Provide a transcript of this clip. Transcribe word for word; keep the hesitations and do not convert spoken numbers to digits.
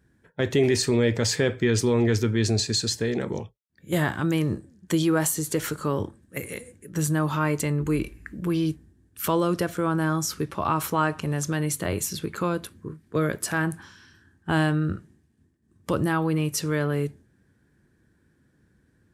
I think this will make us happy as long as the business is sustainable. Yeah, I mean, the U S is difficult. There's no hiding. We we followed everyone else. We put our flag in as many states as we could. We're at ten. Um, but now we need to really